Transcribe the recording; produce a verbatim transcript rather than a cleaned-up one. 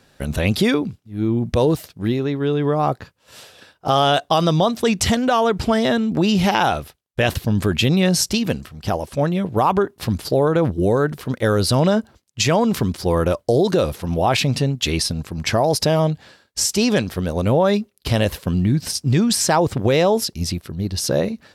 And thank you. You both really, really rock. Uh, on the monthly ten dollars plan, we have Beth from Virginia, Stephen from California, Robert from Florida, Ward from Arizona, Joan from Florida, Olga from Washington, Jason from Charlestown, Stephen from Illinois, Kenneth from New, New South Wales, easy for me to say,